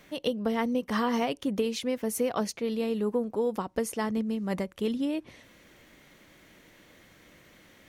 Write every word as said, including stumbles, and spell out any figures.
एक बयान में कहा है कि देश में फंसे ऑस्ट्रेलियाई लोगों को वापस लाने में मदद के लिए